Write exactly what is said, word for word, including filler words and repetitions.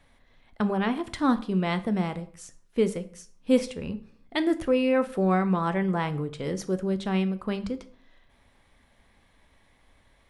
And when I have taught you mathematics, physics, history, and the three or four modern languages with which I am acquainted,